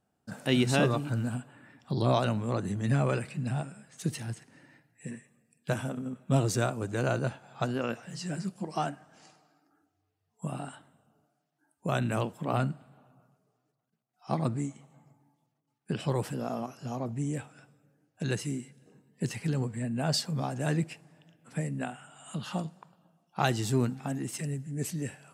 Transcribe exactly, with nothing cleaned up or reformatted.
أي هذه أنها الله أعلم بمراده منها، ولكنها افتتحت لها مغزى ودلالة على إعجاز القرآن، و وأنه القرآن عربي بالحروف العربية التي يتكلم بها الناس، ومع ذلك فإن الخلق عاجزون عن الاتيان بمثله